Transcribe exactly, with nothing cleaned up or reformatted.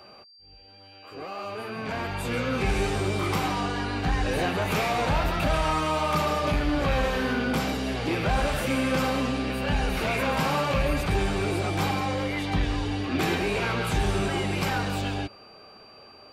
Crawling back to you. Ever thought of calling when you're out of field? Cause I always do. Maybe I'm too